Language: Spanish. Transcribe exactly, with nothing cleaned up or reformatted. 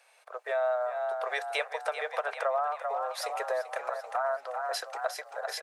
propia, tus propios tiempos también para el trabajo, sin que te estén mandando, ese, así, ese